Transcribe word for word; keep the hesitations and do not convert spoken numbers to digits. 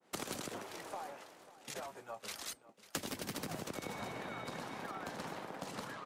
Taking fire. Down to nothing.